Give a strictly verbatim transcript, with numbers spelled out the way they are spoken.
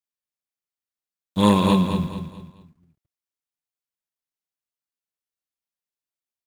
آه، آه، آه.